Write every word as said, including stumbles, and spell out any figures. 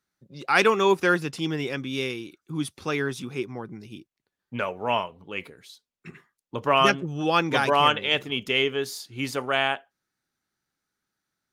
I don't know if there is a team in the N B A whose players you hate more than the Heat. No, wrong. Lakers. LeBron. That's one guy. LeBron, Anthony Davis. He's a rat.